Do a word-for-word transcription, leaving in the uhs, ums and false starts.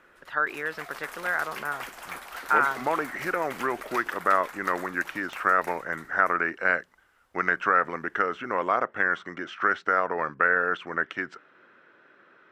with her ears in particular, I don't know. Well, um, Monique, hit on real quick about, you know, when your kids travel and how do they act when they're traveling, because, you know, a lot of parents can get stressed out or embarrassed when their kids